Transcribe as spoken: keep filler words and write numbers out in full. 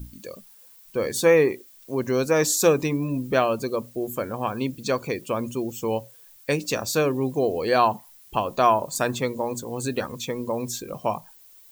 的。对，所以我觉得在设定目标的这个部分的话，你比较可以专注说，哎，假设如果我要跑到三千公尺或是两千公尺的话，